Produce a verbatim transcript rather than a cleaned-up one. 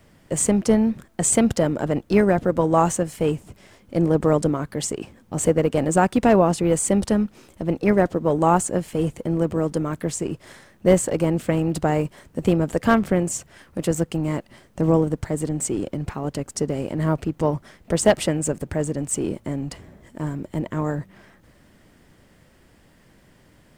a symptom, a symptom of an irreparable loss of faith in liberal democracy. I'll say that again. Is Occupy Wall Street a symptom of an irreparable loss of faith in liberal democracy? This, again, framed by the theme of the conference, which is looking at the role of the presidency in politics today and how people, perceptions of the presidency and, um, and our